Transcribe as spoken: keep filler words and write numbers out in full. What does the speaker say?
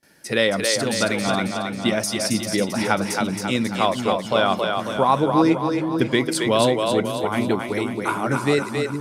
Today, I'm Today, still I'm betting still on, on the S E C to be able to have a team in the college football playoff. Probably the Big twelve would find a way out of it.